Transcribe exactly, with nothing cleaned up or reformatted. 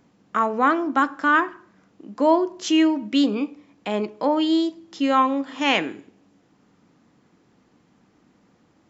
Awang Bakar, Goh Qiu Bin and Oei Tiong Ham